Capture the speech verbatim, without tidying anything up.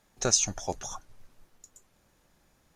Notation propre.